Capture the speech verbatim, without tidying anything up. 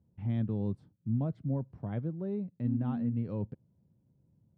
handled much more privately and mm-hmm. not in the open.